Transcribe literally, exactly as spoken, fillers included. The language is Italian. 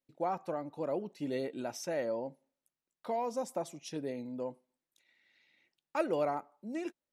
quattro è ancora utile la S E O? Cosa sta succedendo? Allora, nel